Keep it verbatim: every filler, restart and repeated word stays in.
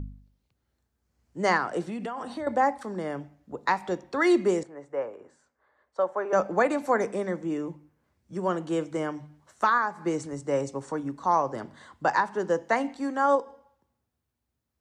Now, if you don't hear back from them after three business days, so for your waiting for the interview, you want to give them five business days before you call them. But after the thank you note,